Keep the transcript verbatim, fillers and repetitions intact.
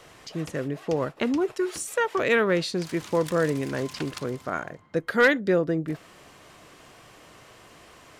nineteen seventy-four and went through several iterations before burning in nineteen twenty-five. The current building before